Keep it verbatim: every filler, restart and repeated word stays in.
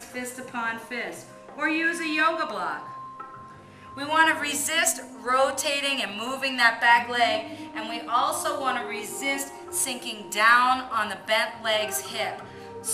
fist upon fist, or use a yoga block. We want to resist rotating and moving that back leg, and we also want to resist sinking down on the bent leg's hip.